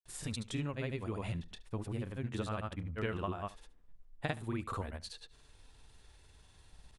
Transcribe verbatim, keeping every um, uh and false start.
things do not wave your hand, for we have no desire to be buried alive. Have we, comrades?